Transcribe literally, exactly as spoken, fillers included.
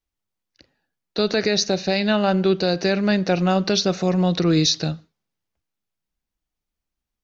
Tota aquesta feina l'han duta a terme internautes de forma altruista.